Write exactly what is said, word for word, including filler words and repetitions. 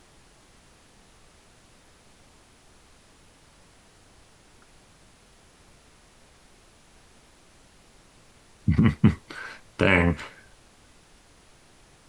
Dang.